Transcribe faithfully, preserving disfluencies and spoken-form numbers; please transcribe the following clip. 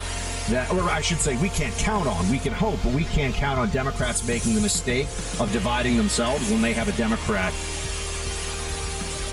that, or I should say, we can't count on. We can hope, but we can't count on Democrats making the mistake of dividing themselves when they have a Democrat